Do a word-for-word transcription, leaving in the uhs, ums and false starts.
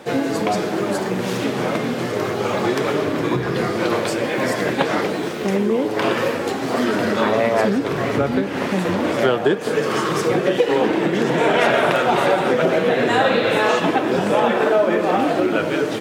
Wel dit.